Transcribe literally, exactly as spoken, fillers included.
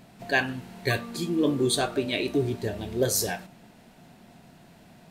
daging lembu sapinya itu hidangan lezat.